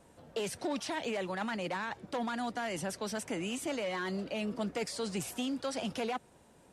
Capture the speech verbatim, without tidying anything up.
escucha y de alguna manera toma nota de esas cosas que dice, le dan en contextos distintos, ¿en qué le